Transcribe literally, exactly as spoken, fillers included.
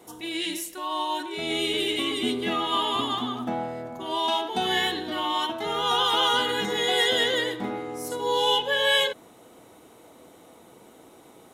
Visto niña como en la tarde sube.